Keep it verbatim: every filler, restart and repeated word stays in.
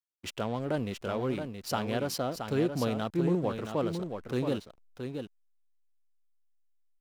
इश्टांवांगडा नेत्रावळी, सांग्यार आसा, थंय एक मैनापी म्हूण वॉटरफॉल आसा, थंय गेल्ले.